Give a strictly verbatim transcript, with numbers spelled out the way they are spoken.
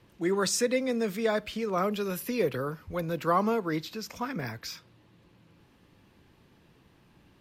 We were sitting in the V I P lounge of the theater when the drama reached its climax.